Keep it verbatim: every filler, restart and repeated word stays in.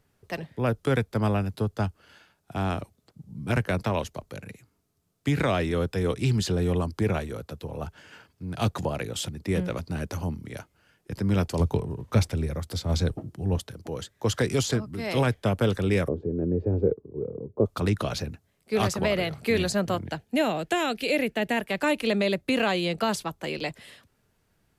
pyörittämällä ne tuota, ää, märkään talouspaperiin. Pirajoita jo, ihmisillä, joilla on pirajoita tuolla akvaariossa, niin tietävät mm. näitä hommia. Että millä tavalla kastelierosta saa se ulosteen pois. Koska jos se okay. laittaa pelkän lieron sinne, niin sehän se kakka likaa sen. Kyllä se veden, kyllä niin, se on totta. Niin. Joo, tämä onkin erittäin tärkeää kaikille meille piraajien kasvattajille.